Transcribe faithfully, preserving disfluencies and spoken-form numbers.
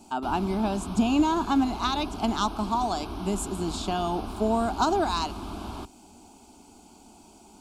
I'm your host, Dana. I'm an addict and alcoholic. This is a show for other addicts.